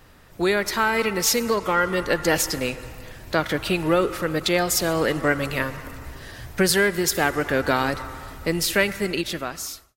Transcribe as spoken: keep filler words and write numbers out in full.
We are tied in a single garment of destiny, Doctor King wrote from a jail cell in Birmingham. Preserve this fabric, O God, and strengthen each of us.